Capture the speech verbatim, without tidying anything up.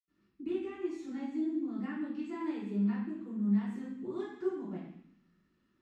बे गारि सुनायजों मोगा-मोगि जानाय जेंनाफोरखौ नुना जोबोद गोमोबाय।